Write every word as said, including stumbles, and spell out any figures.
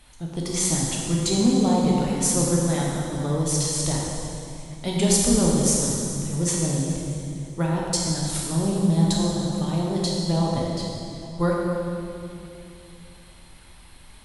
of the descent were dimly lighted by a silver lamp on the lowest step, and just below this lamp there was laid, wrapped in a flowing mantle of violet velvet, work